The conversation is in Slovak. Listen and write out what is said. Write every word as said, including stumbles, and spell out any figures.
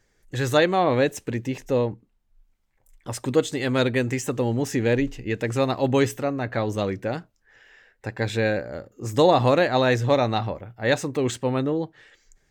že zaujímavá vec pri týchto, a skutočný emergentista tomu musí veriť, je tzv. Obojstranná kauzalita. Taká, že z dola hore, ale aj z hora nahor. A ja som to už spomenul,